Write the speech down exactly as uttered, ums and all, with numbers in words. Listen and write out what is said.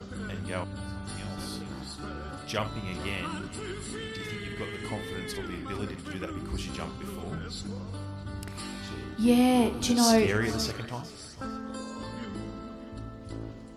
and go else. Jumping again, do you think you've got the confidence or the ability to do that because you jumped before? Yeah, do you know... Scary the second time?